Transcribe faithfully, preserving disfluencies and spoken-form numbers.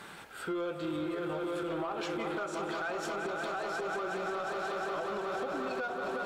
Für die für normale Spielklassen, Kreisliga, Kreisliga, auch noch Gruppenliga